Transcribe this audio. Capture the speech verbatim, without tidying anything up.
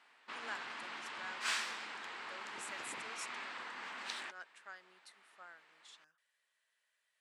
He laughed, and his brows straightened, though he said still sternly, "Do not try me too far, Alicia."